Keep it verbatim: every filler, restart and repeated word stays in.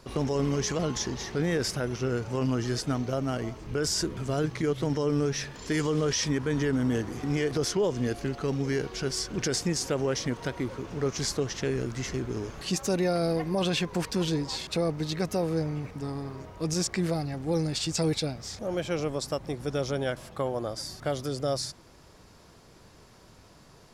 O tą wolność walczyć. To nie jest tak, że wolność jest nam dana i bez walki o tą wolność tej wolności nie będziemy mieli. Nie dosłownie, tylko mówię przez uczestnictwa właśnie w takich uroczystościach, jak dzisiaj było. Historia może się powtórzyć. Trzeba być gotowym do odzyskiwania wolności cały czas. No myślę, że w ostatnich wydarzeniach wkoło nas każdy z nas